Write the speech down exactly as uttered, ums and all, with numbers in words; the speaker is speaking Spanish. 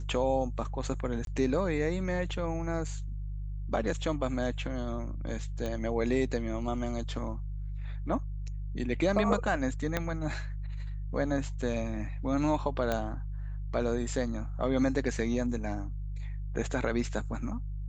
chompas, cosas por el estilo, y ahí me ha hecho unas, varias chompas me ha hecho, este, mi abuelita y mi mamá me han hecho, ¿no? Y le quedan bien Oh, bacanes, tienen buena, buen, este, buen ojo para, para los diseños. Obviamente que se guían de la, de estas revistas, pues, ¿no?